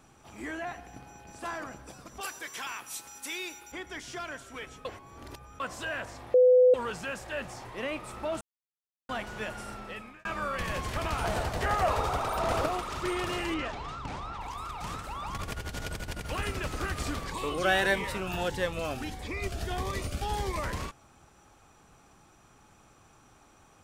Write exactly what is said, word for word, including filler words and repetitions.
You hear that? Sirens! Fuck the cops! T, hit the shutter switch! What's this? Resistance? It ain't supposed to be like this. It never is. Come on! Go! Don't be an idiot! Blame the pricks who called you here! We keep going forward!